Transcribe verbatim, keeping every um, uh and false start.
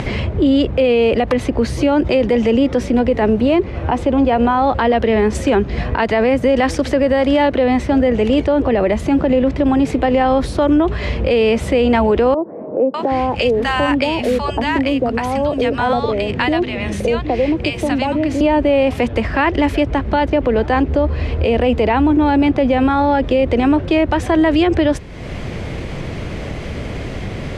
y eh, la persecución eh, del delito, sino que también hacer un llamado a la prevención a través de la Subsecretaría de Prevención del Delito, en colaboración con la ilustre Municipalidad de Osorno. Eh, se inauguró esta, esta eh, fonda eh, haciendo un llamado eh, a la prevención. Eh, sabemos que es día de festejar las fiestas patrias, por lo tanto eh, reiteramos nuevamente el llamado a que tenemos que pasarla bien, pero